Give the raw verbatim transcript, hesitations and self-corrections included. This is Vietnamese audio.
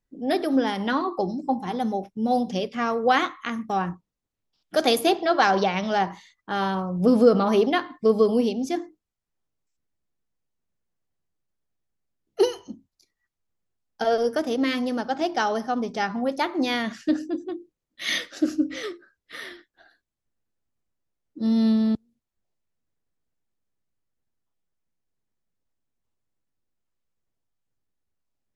nói chung là nó cũng không phải là một môn thể thao quá an toàn, có thể xếp nó vào dạng là à, vừa vừa mạo hiểm đó, vừa vừa nguy hiểm chứ. Ừ, có thể mang nhưng mà có thấy cầu hay không thì Trà không có chắc nha. Ừm,